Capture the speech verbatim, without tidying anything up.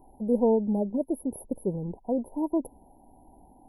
to behold magnificent Switzerland, I had traveled